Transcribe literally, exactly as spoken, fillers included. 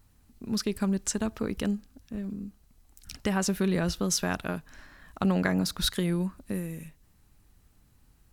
måske komme lidt tættere på igen. Øhm, det har selvfølgelig også været svært at, at nogle gange at skulle skrive øh,